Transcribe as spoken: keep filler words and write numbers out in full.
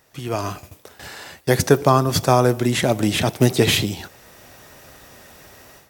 bývá. Jak jste Pánu stále blíž a blíž a to mě těší.